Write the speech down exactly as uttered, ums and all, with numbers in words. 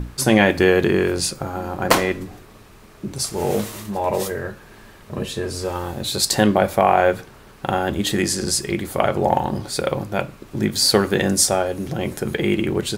First thing I did is uh, I made this little model here, which is uh, it's just ten by five, uh, and each of these is eighty-five long, so that leaves sort of the inside length of eighty, which is